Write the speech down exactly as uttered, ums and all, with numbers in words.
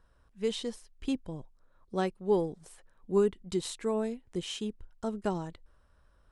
Vicious people, like wolves, would destroy the sheep of God.